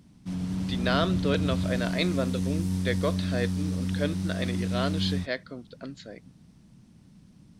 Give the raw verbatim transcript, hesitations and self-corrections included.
Die Namen deuten auf eine Einwanderung der Gottheiten und könnten eine iranische Herkunft anzeigen.